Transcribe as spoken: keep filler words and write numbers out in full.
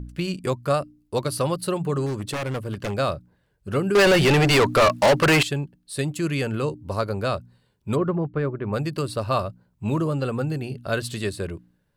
P యొక్క ఒక సంవత్సరం పొడవు విచారణ ఫలితంగా, రెండువేల ఎనిమిది యొక్క ఆపరేషన్ సెంచూరియన్లో భాగంగా నూట ముప్పై ఒకటి మందితో సహా మూడు వందల మందిని అరెస్టు చేశారు.